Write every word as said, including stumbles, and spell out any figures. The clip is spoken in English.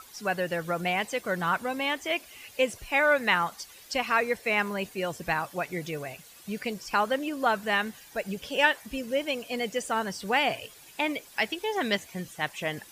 whether they're romantic or not romantic, is paramount to how your family feels about what you're doing. You can tell them you love them, but you can't be living in a dishonest way. And I think there's a misconception